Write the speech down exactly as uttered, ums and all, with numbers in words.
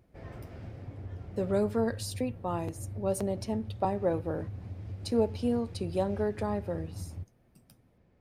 The Rover Streetwise was an attempt by Rover to appeal to younger drivers.